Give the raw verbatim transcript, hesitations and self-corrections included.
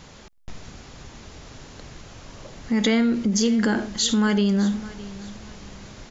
рем дигга шмарина